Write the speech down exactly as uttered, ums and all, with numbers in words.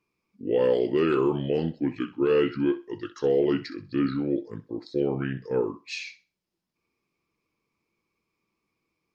While there, Monk was a graduate of the College of Visual and Performing Arts.